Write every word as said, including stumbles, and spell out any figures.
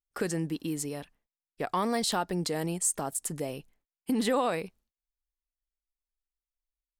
couldn't be easier. Your online shopping journey starts today. Enjoy!